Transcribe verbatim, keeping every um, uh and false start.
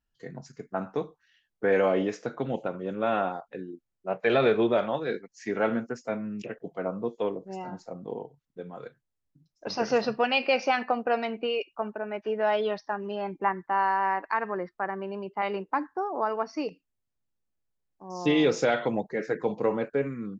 que no sé qué tanto, pero ahí está como también la, el- la tela de duda, ¿no? De si realmente están recuperando todo lo que están Ya. usando de madera. O sea, se Interesante. supone que se han comprometi- comprometido a ellos también plantar árboles para minimizar el impacto o algo así. Sí, o O... sea, como que se comprometen